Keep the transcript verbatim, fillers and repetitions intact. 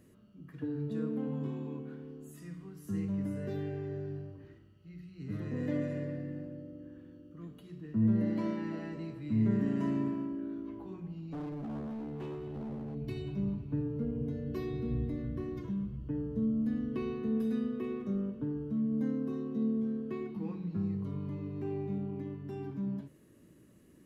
Grande amor, se você quiser e vier pro que der e vier comigo.